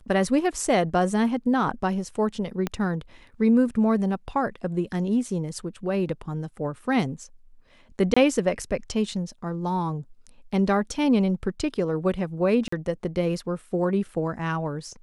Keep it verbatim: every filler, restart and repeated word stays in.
But as we have said, Bazin had not, by his fortunate return, removed more than a part of the uneasiness which weighed upon the four friends. The days of expectations are long, and D'Artagnan in particular would have wagered that the days were forty-four hours.